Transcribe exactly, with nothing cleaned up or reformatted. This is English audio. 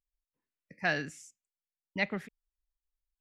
because necrophilia